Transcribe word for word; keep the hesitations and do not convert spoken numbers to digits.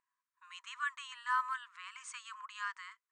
மிதிவண்டி இல்லாமல் வேலை செய்ய முடியாது.